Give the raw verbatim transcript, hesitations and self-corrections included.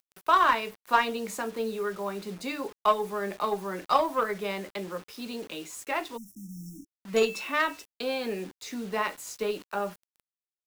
five, finding something you are going to do over and over and over again and repeating a schedule. They tapped in to that state of